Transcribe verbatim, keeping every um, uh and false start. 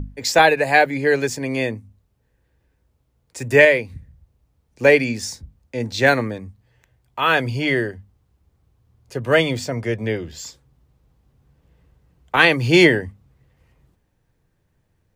Excited to have you here listening in. Today, ladies and gentlemen, I'm here to bring you some good news. I am here